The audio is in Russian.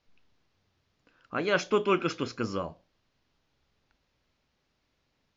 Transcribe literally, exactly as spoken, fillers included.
А я что только что сказал.